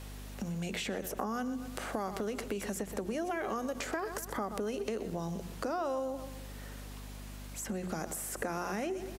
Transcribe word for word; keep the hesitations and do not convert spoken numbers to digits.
And we make sure it's on properly, because if the wheels aren't on the tracks properly, it won't go. So we've got sky,